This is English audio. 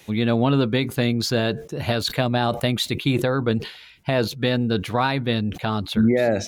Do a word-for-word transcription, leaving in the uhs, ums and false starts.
Well, you know, one of the big things that has come out, thanks to Keith Urban, has been the drive-in concerts. Yes.